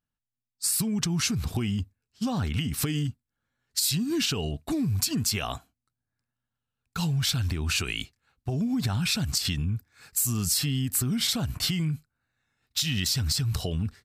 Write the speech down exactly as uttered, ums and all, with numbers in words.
苏州舜辉、赖丽飞携手共进奖。高山流水，伯牙善琴，子期则善听，志向相同，